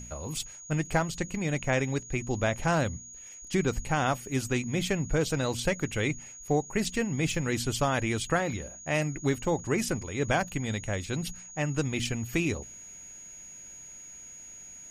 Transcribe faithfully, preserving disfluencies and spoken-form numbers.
when it comes to communicating with people back home. Judith Calf is the Mission Personnel Secretary for Christian Missionary Society Australia, and we've talked recently about communications and the mission field.